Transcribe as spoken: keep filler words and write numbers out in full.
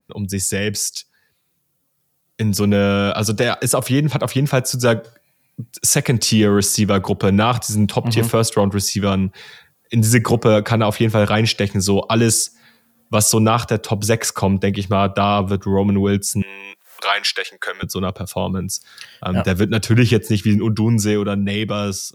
um sich selbst in so eine, also der ist auf jeden Fall, auf jeden Fall zu dieser Second-Tier-Receiver-Gruppe nach diesen Top-Tier-First-Round-Receivern. In diese Gruppe kann er auf jeden Fall reinstechen. So alles, was so nach der Top sechs kommt, denke ich mal, da wird Roman Wilson reinstechen können mit so einer Performance. Ähm, ja. Der wird natürlich jetzt nicht wie ein Odunze oder Neighbors